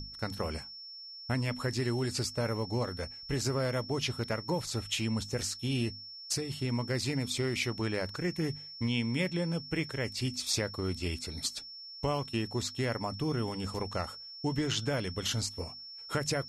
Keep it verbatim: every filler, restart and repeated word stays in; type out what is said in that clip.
контроля. Они обходили улицы старого города, призывая рабочих и торговцев, чьи мастерские, цехи и магазины все еще были открыты, немедленно прекратить всякую деятельность. Палки и куски арматуры у них в руках убеждали большинство. Хотя